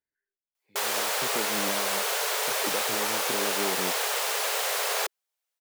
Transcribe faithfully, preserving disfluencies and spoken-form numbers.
E non so cosa mi ha affidato a un altro lavoro.